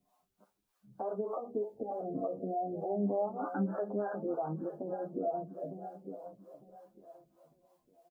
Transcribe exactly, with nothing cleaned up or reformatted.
Orduko zizkian egin gungoa antzatuak dira, defendentziaren.